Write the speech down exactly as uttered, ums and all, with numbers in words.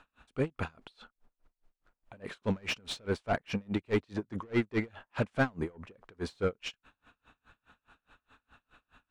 Spade, perhaps? An exclamation of satisfaction indicated that the gravedigger had found the object of his search.